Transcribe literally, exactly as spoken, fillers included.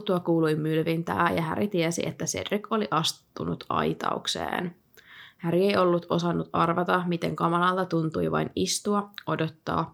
Tuo kuului mylvintää ja Harry tiesi, että Cedric oli astunut aitaukseen. Harry ei ollut osannut arvata, miten kamalalta tuntui vain istua, odottaa